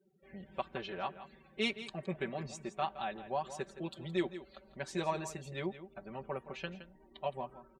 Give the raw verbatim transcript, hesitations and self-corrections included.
puis partagez-la. Et en complément, n'hésitez pas à aller voir cette autre vidéo. Merci d'avoir regardé cette vidéo, à demain pour la prochaine, au revoir.